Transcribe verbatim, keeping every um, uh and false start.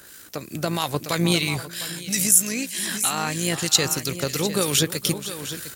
там, дома вот по мере их новизны, они отличаются друг от друга, уже какие-то